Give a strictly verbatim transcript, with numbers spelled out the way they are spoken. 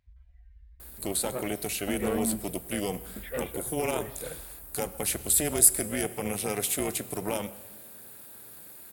Ko vsako leto še vedno vozi pod vplivom alkohola, kar pa še posebej skrbi, je pa naš naraščajoči problem